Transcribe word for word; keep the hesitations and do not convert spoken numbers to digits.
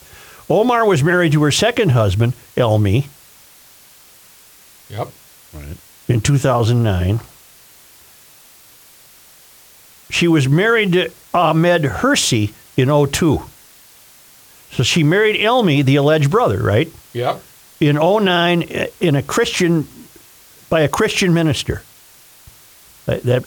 Omar was married to her second husband, Elmi. Yep. Right. In two thousand nine. She was married to Ahmed Hirsi in oh two. So she married Elmi, the alleged brother, right? Yep. In oh nine, in a Christian, by a Christian minister. That